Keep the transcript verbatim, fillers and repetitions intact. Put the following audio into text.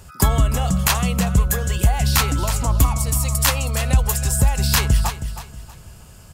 Growing up, I ain't never really had shit. Lost my pops in sixteen, man, that was the saddest shit. I